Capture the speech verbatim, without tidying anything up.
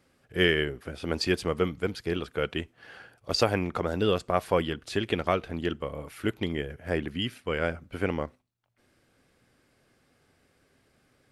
Øh, så man siger til mig, hvem, hvem skal ellers gøre det? Og så er han kommet herned også bare for at hjælpe til generelt. Han hjælper flygtninge her i Lviv, hvor jeg befinder mig.